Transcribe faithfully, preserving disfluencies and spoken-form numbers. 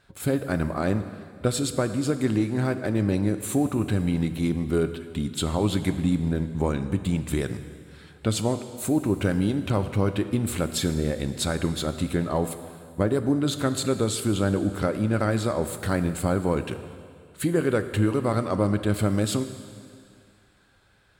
fällt einem ein, dass es bei dieser Gelegenheit eine Menge Fototermine geben wird, die zu Hause gebliebenen wollen bedient werden. Das Wort Fototermin taucht heute inflationär in Zeitungsartikeln auf, weil der Bundeskanzler das für seine Ukraine-Reise auf keinen Fall wollte. Viele Redakteure waren aber mit der Vermessung